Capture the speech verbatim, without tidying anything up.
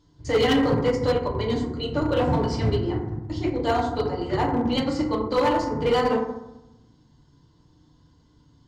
Se dio en el contexto del convenio suscrito con la Fundación Vivienda, ejecutado en su totalidad, cumpliéndose con todas las entregas de los